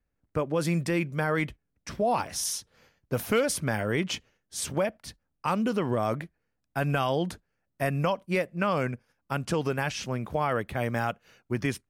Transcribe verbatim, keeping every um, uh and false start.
but was indeed married twice. The first marriage, swept under the rug, annulled, and not yet known until the National Enquirer came out with this